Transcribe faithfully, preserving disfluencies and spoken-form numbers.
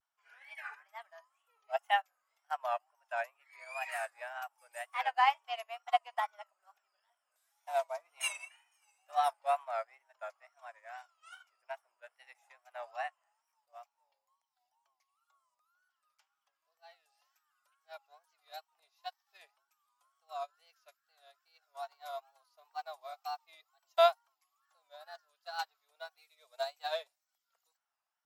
अच्छा हम आपको बताएंगे कि हमारे आ गया आपको हेलो गाइस मेरे मेंबर के दाने का ब्लॉग हां भाई नहीं तो आपको हम अभी बताते हैं हमारे यहाँ इतना सुंदर दृश्य बना हुआ है तो आपको तो गाइस मैं पहुंच गया अपनी छत पे तो आप देख सकते हैं कि हमारे यहाँ मौसम बना हुआ है काफी अच्छा तो मैंने सोचा आज क्यों ना वीडियो बनाई जाए